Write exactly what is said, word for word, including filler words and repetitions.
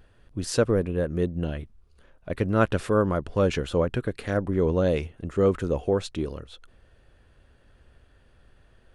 We separated at midnight. I could not defer my pleasure, so I took a cabriolet and drove to the horse dealer's.